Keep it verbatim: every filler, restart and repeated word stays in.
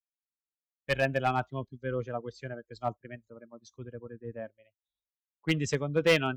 per renderla un attimo più veloce la questione, perché sennò altrimenti dovremmo discutere pure dei termini. Quindi secondo te non,